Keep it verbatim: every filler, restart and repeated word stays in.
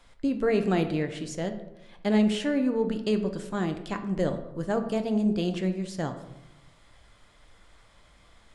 "Be brave, my dear," she said, "and I'm sure you will be able to find Captain Bill without getting in danger yourself."